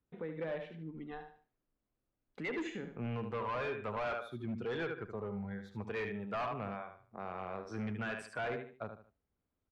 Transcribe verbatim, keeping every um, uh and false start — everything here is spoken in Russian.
поиграешь или у меня? Следующую? Ну давай, давай обсудим трейлер, который мы смотрели недавно, uh, The Midnight Sky от